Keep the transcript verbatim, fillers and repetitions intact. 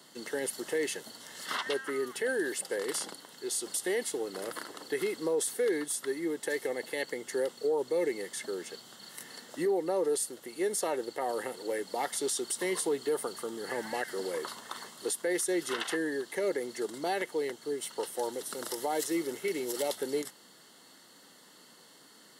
and transportation. But the interior space is substantial enough to heat most foods that you would take on a camping trip or a boating excursion. You will notice that the inside of the Power Hunt Wave box is substantially different from your home microwave. The Space Age interior coating dramatically improves performance and provides even heating without the need